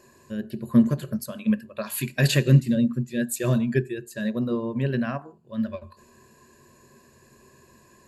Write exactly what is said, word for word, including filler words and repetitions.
eh, tipo con quattro canzoni che mettevo in raffica, cioè continu- in continuazione, in continuazione, quando mi allenavo o andavo a